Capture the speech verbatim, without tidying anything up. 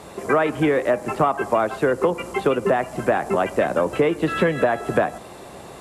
right here at the top of our circle, sort of back to back, like that, okay? Just turn back to back.